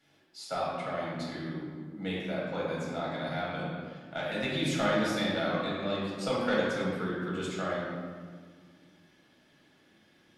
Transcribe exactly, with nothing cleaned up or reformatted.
stop trying to make that play that's not going to happen. Uh, I think he's trying to stand out, and like some credit to him for, for just trying